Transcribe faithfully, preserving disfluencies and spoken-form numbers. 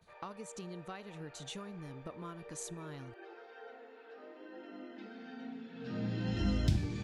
Augustine invited her to join them, but Monica smiled.